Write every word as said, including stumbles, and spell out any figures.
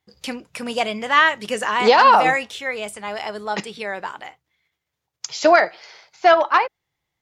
Can can we get into that? Because I, yeah. I'm very curious and I, I would love to hear about it. Sure. So I